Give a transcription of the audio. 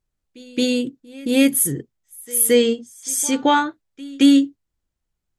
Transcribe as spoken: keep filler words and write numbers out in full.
B 椰子，C 西瓜，D